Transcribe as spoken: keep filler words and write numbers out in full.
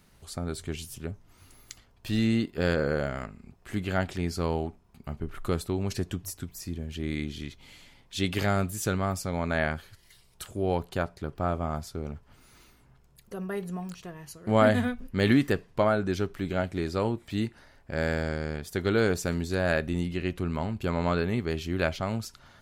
pour cent de ce que je dis là. Puis, euh, plus grand que les autres, un peu plus costaud. Moi, j'étais tout petit, tout petit. Là. J'ai, j'ai, j'ai grandi seulement en secondaire trois quatre, là, pas avant ça. Là. Comme ben du monde, je te rassure. Ouais, mais lui, il était pas mal déjà plus grand que les autres. Puis, euh, ce gars-là s'amusait à dénigrer tout le monde. Puis, à un moment donné, ben, j'ai eu la chance